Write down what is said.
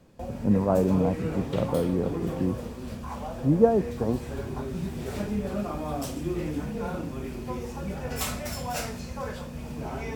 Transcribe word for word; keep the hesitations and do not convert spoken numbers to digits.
in the writing, and I can teach that about U S A P. Do you guys think